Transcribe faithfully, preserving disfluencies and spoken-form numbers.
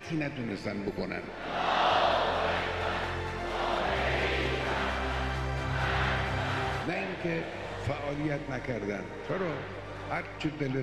نتونستن بکنن. نه اینکه فعالیت نکردن. چرا؟ هر چه دل